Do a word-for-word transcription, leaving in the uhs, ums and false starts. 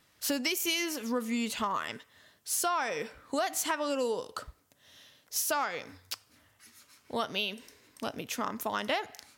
So this is review time. So let's have a little look. So let me let me try and find it.